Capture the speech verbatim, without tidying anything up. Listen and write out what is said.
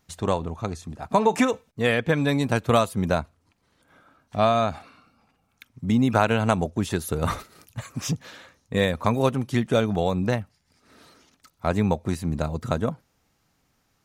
돌아오도록 하겠습니다. 광고 큐! 예, 에프엠 댕진 다시 돌아왔습니다. 아, 미니 발을 하나 먹고 있었어요. 예, 광고가 좀 길 줄 알고 먹었는데, 아직 먹고 있습니다. 어떡하죠?